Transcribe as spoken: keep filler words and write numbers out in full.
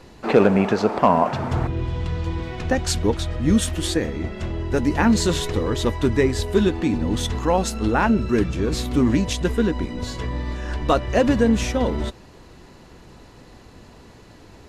kilometers apart. Textbooks used to say that the ancestors of today's Filipinos crossed land bridges to reach the Philippines. But evidence shows